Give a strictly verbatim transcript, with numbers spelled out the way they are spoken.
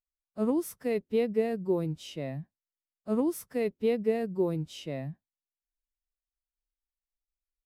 Русская пегая гончая. Русская пегая гончая.